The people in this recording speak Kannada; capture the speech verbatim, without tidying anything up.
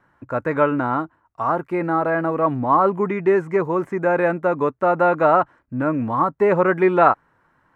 ಕತೆಗಳ್ನ ಆರ್ ಕೆ ನಾರಾಯಣ್ ಅವ್ರ ಮಾಲ್ಗುಡಿ ಡೇಸ್ಗೆ ಹೋಲ್ಸಿದಾರೆ ಅಂತ ಗೊತ್ತಾದಾಗ ನಂಗ್ ಮಾತೇ ಹೊರಡ್ಲಿಲ್ಲ.